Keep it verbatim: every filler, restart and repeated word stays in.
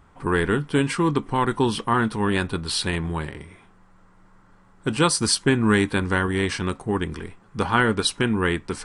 operator to ensure the particles aren't oriented the same way. Adjust the spin rate and variation accordingly. The higher the spin rate, the